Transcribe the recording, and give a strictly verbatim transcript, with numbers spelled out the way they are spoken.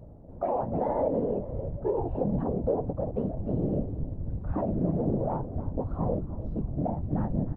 ก่อนหน้านี้ก็เห็นทำตัวปกติดีใครไม่รู้ล่ะว่าเขาคิดแบบนั้น